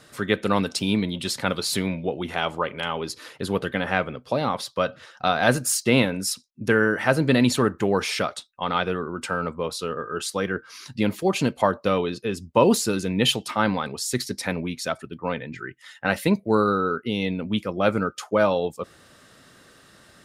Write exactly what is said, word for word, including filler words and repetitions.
forget they're on the team, and you just kind of assume what we have right now is is what they're going to have in the playoffs. But uh, as it stands, there hasn't been any sort of door shut on either return of Bosa or, or Slater. The unfortunate part, though, is, is Bosa's initial timeline was six to ten weeks after the groin injury. And I think we're in week eleven or twelve of